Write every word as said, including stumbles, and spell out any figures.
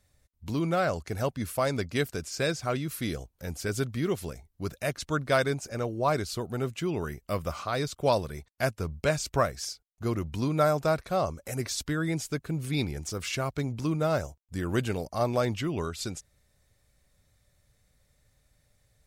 Blue Nile can help you find the gift that says how you feel and says it beautifully, with expert guidance and a wide assortment of jewelry of the highest quality at the best price. Go to Blue Nile dot com and experience the convenience of shopping Blue Nile, the original online jeweler since